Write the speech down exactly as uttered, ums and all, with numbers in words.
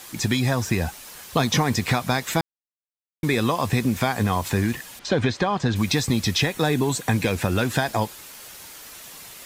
to be healthier, like trying to cut back fat. There can be a lot of hidden fat in our food, so for starters we just need to check labels and go for low-fat options.